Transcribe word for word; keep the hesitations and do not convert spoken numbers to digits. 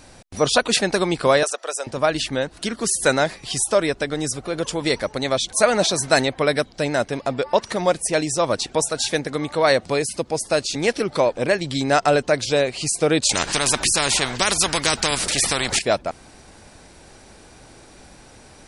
W Orszaku Świętego Mikołaja zaprezentowaliśmy w kilku scenach historię tego niezwykłego człowieka, ponieważ całe nasze zadanie polega tutaj na tym, aby odkomercjalizować postać Świętego Mikołaja, bo jest to postać nie tylko religijna, ale także historyczna, która zapisała się bardzo bogato w historii świata.